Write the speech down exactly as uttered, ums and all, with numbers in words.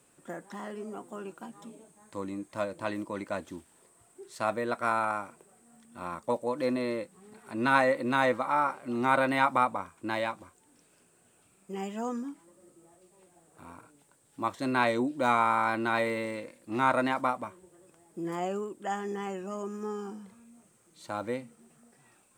Talin koli kaju. Tolin talin koli kaju. Sabe laka a koko dene nae nae wa'a ngarane baba, nae apa? Nae romo. Maksudnya nae uda, nae ngarane baba? Nae uda, nae romo. Sabe?